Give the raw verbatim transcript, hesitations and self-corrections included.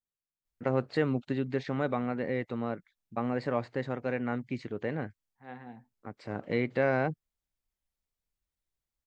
এটা হচ্ছে মুক্তিযুদ্ধের সময় বাংলাদেশ তোমার বাংলাদেশের অস্থায়ী সরকারের নাম কি ছিল, তাই না? হ্যাঁ হ্যাঁ। আচ্ছা, এইটা